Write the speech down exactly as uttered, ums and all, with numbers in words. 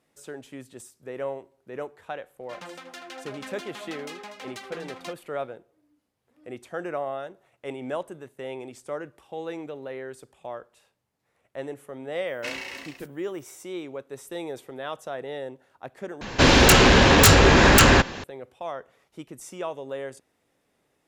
Certain shoes just, they don't, they don't cut it for us. So he took his shoe and he put it in the toaster oven and he turned it on and he melted the thing and he started pulling the layers apart. And then from there, he could really see what this thing is from the outside in. I couldn't really thing apart. He could see all the layers.